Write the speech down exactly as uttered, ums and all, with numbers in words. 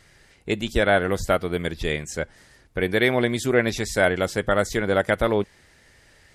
e dichiarare lo stato d'emergenza. Prenderemo le misure necessarie, la separazione della Catalogna